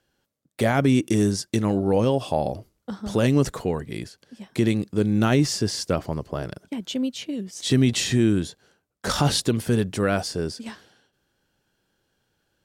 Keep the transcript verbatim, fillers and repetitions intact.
Gabby is in a royal hall uh-huh. playing with corgis, yeah. getting the nicest stuff on the planet. Yeah, Jimmy Choos. Jimmy Choos, custom fitted dresses. Yeah.